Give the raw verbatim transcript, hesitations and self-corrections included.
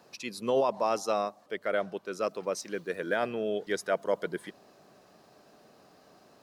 Știți, noua baza pe care am botezat-o Vasile Deheleanu este aproape de final.